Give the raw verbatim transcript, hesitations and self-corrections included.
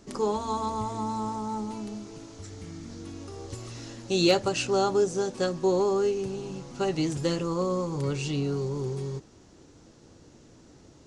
Я пошла бы за тобой по бездорожью,